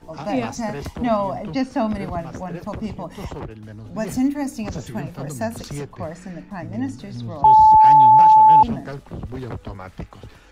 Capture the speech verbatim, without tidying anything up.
Yeah. No, just so many wonderful people. What's interesting about twenty-four Sussex, of course, in the Prime Minister's role.